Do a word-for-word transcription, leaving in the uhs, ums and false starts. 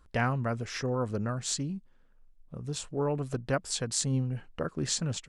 Down by the shore of the North Sea, this world of the depths had seemed darkly sinister.